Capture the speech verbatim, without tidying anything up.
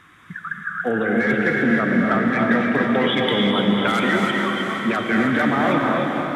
Obedece fundamentalmente a un propósito humanitario y hace un llamado